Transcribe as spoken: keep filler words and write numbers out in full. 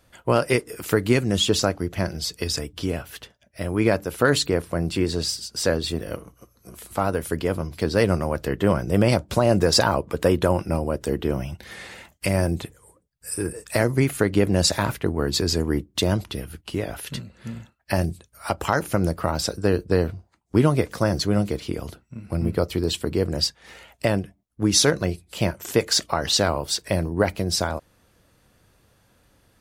Well, it, forgiveness, just like repentance, is a gift. And we got the first gift when Jesus says, you know, Father, forgive them, because they don't know what they're doing. They may have planned this out, but they don't know what they're doing. And every forgiveness afterwards is a redemptive gift. Mm-hmm. And apart from the cross, they're, they're, we don't get cleansed. We don't get healed mm-hmm. when we go through this forgiveness. And we certainly can't fix ourselves and reconcile